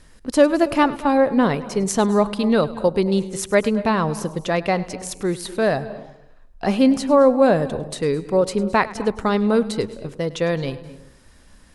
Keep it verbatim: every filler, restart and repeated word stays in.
But over the campfire at night, in some rocky nook or beneath the spreading boughs of a gigantic spruce fir, a hint or a word or two brought him back to the prime motive of their journey.